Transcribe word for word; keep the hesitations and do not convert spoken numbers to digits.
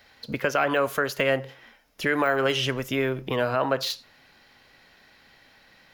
because I know firsthand through my relationship with you, you know, how much